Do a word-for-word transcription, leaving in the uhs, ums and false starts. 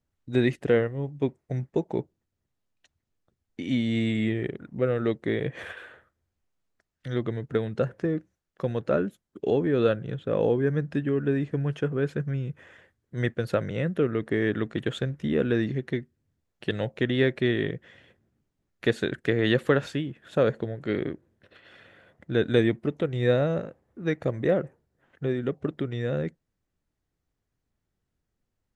de distraerme un po- un poco. Y bueno, lo que, lo que me preguntaste como tal, obvio, Dani. O sea, obviamente yo le dije muchas veces mi, mi pensamiento, lo que, lo que yo sentía, le dije que, que no quería que, que, se- que ella fuera así, ¿sabes? Como que le, le di oportunidad de cambiar. Le di la oportunidad de...